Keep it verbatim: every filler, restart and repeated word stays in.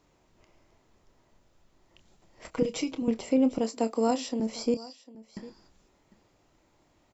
включить мультфильм простоквашино все серии